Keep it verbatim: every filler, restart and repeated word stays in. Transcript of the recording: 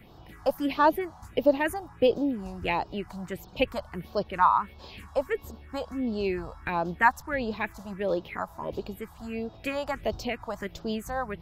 if he hasn't, if it hasn't bitten you yet, you can just pick it and flick it off. If it's bitten you, um, that's where you have to be really careful, because if you dig at the tick with a tweezer, which